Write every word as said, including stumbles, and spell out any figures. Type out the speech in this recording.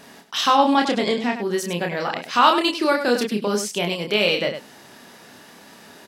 how much of an impact will this make on your life? How many Q R codes are people scanning a day that